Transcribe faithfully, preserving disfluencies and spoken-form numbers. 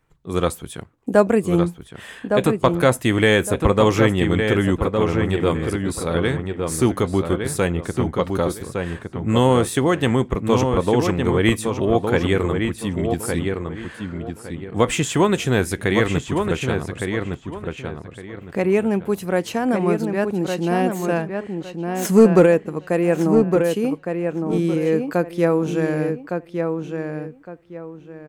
Здравствуйте. Добрый день. Здравствуйте. Добрый Этот день. подкаст является Этот продолжением подкаст интервью, которое мы недавно записали. Ссылка будет в описании к этому подкасту. Но сегодня мы тоже продолжим говорить о карьерном пути в медицине. Вообще, с чего начинается карьерный путь врача? Карьерный путь врача, на мой взгляд, начинается с выбора этого карьерного пути. И как я уже, как я уже, как я уже